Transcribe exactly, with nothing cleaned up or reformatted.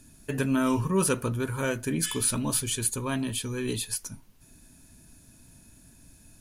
Ядерная угроза подвергает риску само существование человечества.